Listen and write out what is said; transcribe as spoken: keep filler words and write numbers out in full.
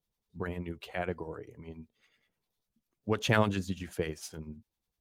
brand new category. I mean, what challenges did you face, and